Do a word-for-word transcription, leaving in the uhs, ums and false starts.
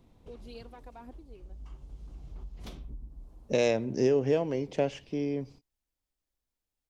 o dinheiro vai acabar rapidinho, né? É, eu realmente acho que